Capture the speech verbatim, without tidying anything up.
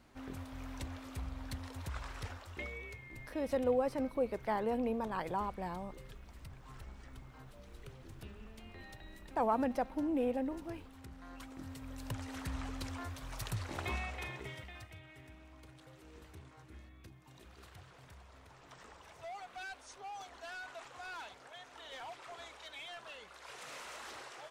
คือฉันรู้ว่าฉันคุยกับแกเรื่องนี้มาหลายรอบแล้วแต่ว่ามันจะพรุ่งนี้แล้วนุ้ย